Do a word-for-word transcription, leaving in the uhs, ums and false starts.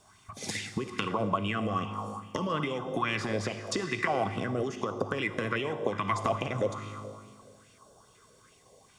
Victor Wembanyama omaan joukkueeseensa. Siltikään emme usko, että pelit näitä joukkueita vastaan parhaat.